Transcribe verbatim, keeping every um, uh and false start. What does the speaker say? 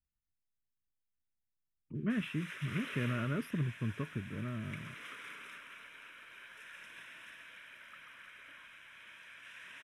ماشي، ماشي. انا انا اصلا مش منتقد انا.